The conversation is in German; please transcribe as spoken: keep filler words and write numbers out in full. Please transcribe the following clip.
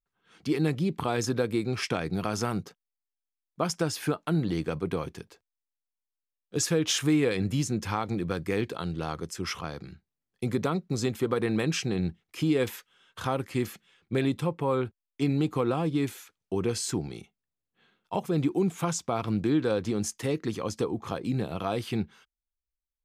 Die Energiepreise dagegen steigen rasant. Was das für Anleger bedeutet. Es fällt schwer, in diesen Tagen über Geldanlage zu schreiben. In Gedanken sind wir bei den Menschen in Kiew, Charkiw, Melitopol, in Mykolajiw oder Sumy. Auch wenn die unfassbaren Bilder, die uns täglich aus der Ukraine erreichen,